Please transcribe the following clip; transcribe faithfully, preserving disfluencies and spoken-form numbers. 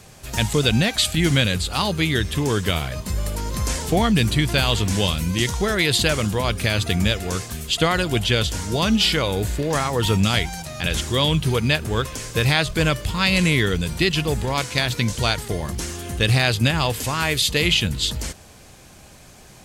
And for the next few minutes, I'll be your tour guide. Formed in two thousand one, the Aquarius seven Broadcasting Network started with just one show, four hours a night, and has grown to a network that has been a pioneer in the digital broadcasting platform that has now five stations.